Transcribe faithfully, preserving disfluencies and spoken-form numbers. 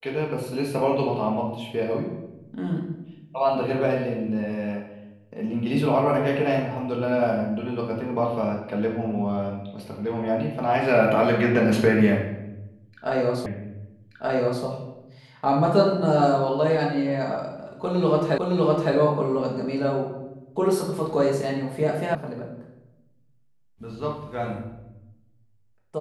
كده، بس لسه برضه ما تعمقتش فيها قوي. امم. طبعا ده غير بقى ال- ال- الانجليزي والعربي انا كده كده يعني الحمد لله، أنا دول اللغتين اللي بعرف اتكلمهم و- واستخدمهم يعني، فانا عايز اتعلم جدا اسباني يعني. ايوه صح. ايوه صح. عامة آه، والله يعني آه، كل اللغات حلوة وكل اللغات جميلة وكل الثقافات كويسة يعني، وفيها فيها خلي بالك. بالظبط فعلا.